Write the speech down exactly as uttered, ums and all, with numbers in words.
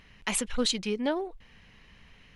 I suppose you did know?